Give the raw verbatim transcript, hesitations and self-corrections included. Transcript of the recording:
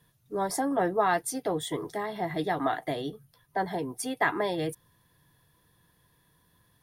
外甥女話知渡船街係喺油麻地，但係唔知搭咩嘢